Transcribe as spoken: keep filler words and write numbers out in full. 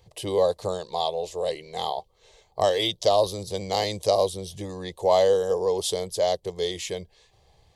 to our current models right now. Our eight thousands and nine thousands do require AeroSense activation.